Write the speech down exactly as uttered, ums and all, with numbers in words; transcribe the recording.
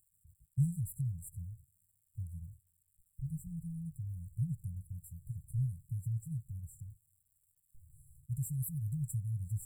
何がしたいんですかだから、私の考えても、どういったのかについて、ただ怖いという気持ちになっていました。私はそうだドイツにある女子